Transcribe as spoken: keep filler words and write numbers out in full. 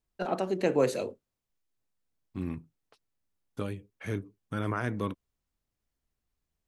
اعتقد كده كويس قوي. امم طيب حلو، انا معاك برضه.